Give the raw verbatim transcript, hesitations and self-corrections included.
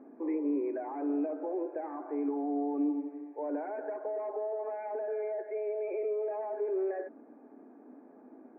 به لعلكم تعقلون ولا تقربوا مال اليتيم إلا بالتي